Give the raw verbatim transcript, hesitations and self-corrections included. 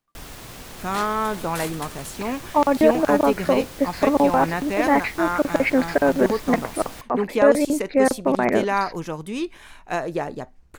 dans l'alimentation qui ont intégré, en fait, qui ont en interne un, un, un bureau de tendance. Donc il y a aussi cette possibilité-là aujourd'hui. Euh, il y a, il y a